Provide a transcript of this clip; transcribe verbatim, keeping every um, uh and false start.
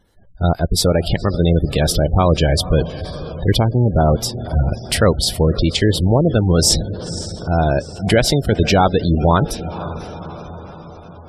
uh, episode. I can't remember the name of the guest, I apologize, but they were talking about uh, tropes for teachers. And one of them was uh, dressing for the job that you want.